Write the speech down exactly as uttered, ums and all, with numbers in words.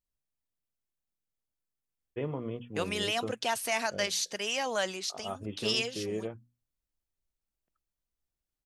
extremamente Eu me bonito. lembro que a Serra da É, Estrela, eles têm a um região queijo muito. inteira.